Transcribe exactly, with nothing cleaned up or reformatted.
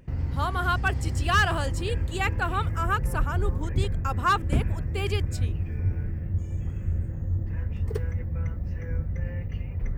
हम अहाँ पर चिचिया रहल छी किएक तऽ हम अहाँक सहानुभूतिक अभाव देखि उत्तेजित छी।